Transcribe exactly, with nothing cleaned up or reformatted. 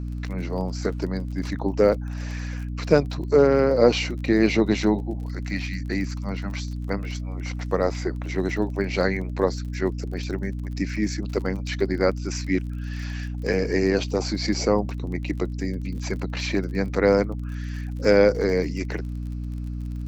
que nos vão certamente dificultar. Portanto, uh, acho que é jogo a jogo, aqui é isso que nós vamos, vamos nos preparar sempre. Jogo a jogo, vem já em um próximo jogo também extremamente muito difícil, também um dos candidatos a subir é, é esta associação, porque é uma equipa que tem vindo sempre a crescer de ano para ano, uh, uh, e acredito